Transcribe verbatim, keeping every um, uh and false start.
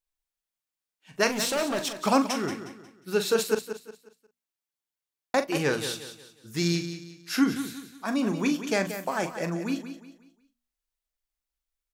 That is so much contrary to the system. That is the truth. I mean, we can fight and we